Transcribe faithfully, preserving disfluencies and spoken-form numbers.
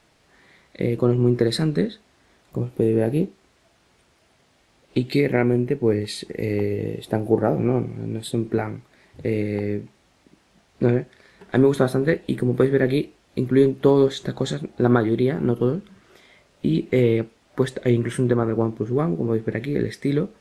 eh, iconos muy interesantes, como os podéis ver aquí, y que realmente pues eh, están currados, ¿no? No es en plan... Eh, no sé, a mí me gusta bastante, y como podéis ver aquí, incluyen todas estas cosas, la mayoría, no todos, y eh, pues hay incluso un tema del OnePlus One, como podéis ver aquí, el estilo,